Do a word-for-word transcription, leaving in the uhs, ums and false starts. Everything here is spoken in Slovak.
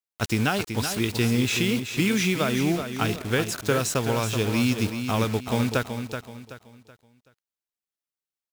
A tí najosvietenejší využívajú aj vec, ktorá sa volá, že lídy alebo kontakt.